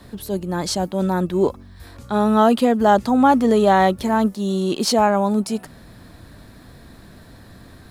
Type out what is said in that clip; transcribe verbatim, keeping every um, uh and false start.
subsogina isha donandu nga kerbla thongma dilaya kerangi isha rawangluti